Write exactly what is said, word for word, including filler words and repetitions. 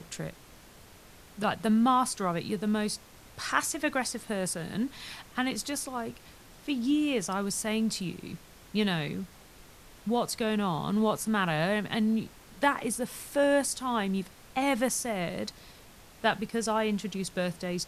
trip. Like the master of it. You're the most passive aggressive person, and it's just like, for years I was saying to you, you know, what's going on, what's the matter, and that is the first time you've ever said that because I introduce birthdays